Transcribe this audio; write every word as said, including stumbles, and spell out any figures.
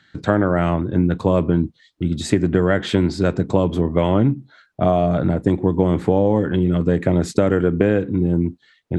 turnaround in the club, and you could just see the directions that the clubs were going. Uh, and I think we're going forward, and, you know, they kind of stuttered a bit, and then, you